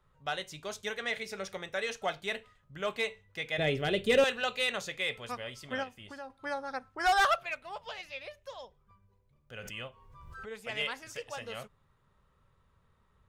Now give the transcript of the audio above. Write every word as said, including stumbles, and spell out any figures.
Vale, chicos, quiero que me dejéis en los comentarios cualquier bloque que queráis, ¿vale? Quiero el bloque no sé qué, pues veáis si me lo decís. Cuidado, cuidado, Dagar, cuidado, Dagar. ¿Pero cómo puede ser esto? Pero, tío. Pero si Oye, además es que cuando... Señor.